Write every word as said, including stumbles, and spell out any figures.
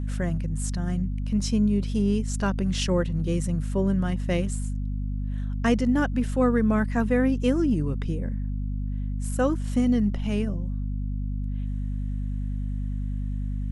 Frankenstein, continued he, stopping short and gazing full in my face, I did not before remark how very ill you appear, so thin and pale.